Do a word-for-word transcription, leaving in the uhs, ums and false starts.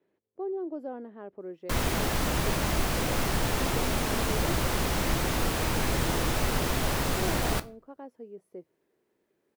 بنیانگذاران هر پروژه اون کاغذهای سفید